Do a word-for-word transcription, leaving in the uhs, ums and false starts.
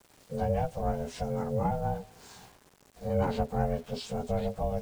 Понятно, вроде все нормально. И наше правительство тоже получило.